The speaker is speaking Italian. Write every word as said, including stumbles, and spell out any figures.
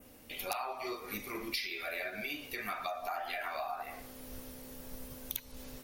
L'audio riproduceva realmente una battaglia navale.